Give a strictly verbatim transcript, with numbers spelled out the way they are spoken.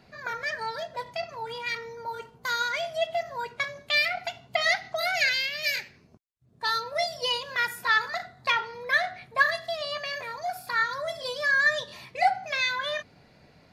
Mà má ngửi được cái mùi hành, mùi tỏi với cái mùi tanh cá chắc chết quá à. Còn quý vị mà sợ mất chồng đó, đối với em em không có sợ quý vị ơi. Lúc nào em